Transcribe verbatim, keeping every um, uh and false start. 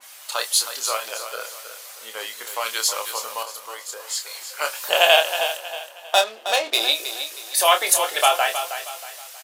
types of designer that, you know, you could find yourself on a Myers-Briggs desk. um, maybe. So I've been talking about that